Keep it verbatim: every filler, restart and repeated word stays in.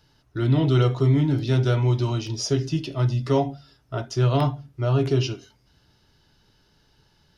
Le nom de la commune vient d'un mot d'origine celtique indiquant un terrain marécageux.